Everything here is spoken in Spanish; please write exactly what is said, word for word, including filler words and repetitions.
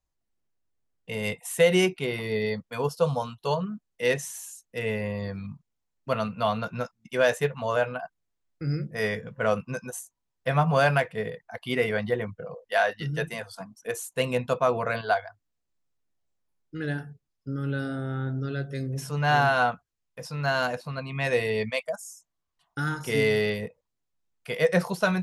Eh, serie que me gusta un montón es, eh, bueno, no, no, no, iba a decir moderna, Ujú, eh, pero no- no es, es más moderna que Akira y Evangelion, pero ya, ya, ya ujú. tiene sus años. Es Tengen Toppa Gurren Lagann. Mira, no la, no la tengo. Es Ah, una, es una, es un anime de mechas ah, sí. que, que e- es justamente